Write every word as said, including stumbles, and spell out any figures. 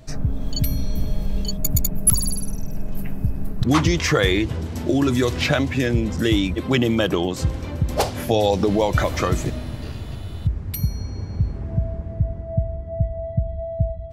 Would you trade all of your Champions League winning medals for the World Cup trophy?